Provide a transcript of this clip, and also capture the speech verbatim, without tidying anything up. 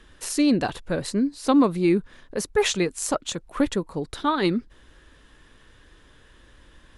seen that person, some of you, especially at such a critical time.